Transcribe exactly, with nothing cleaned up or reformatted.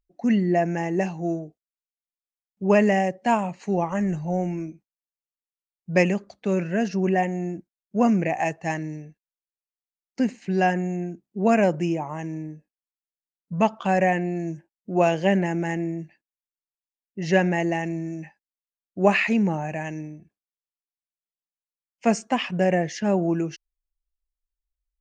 كل ما له ولا تعفو عنهم، بل اقتل رجلا وامرأة، طفلا ورضيعا، بقرا وغنما، جملا وحمارا. فاستحضر شاول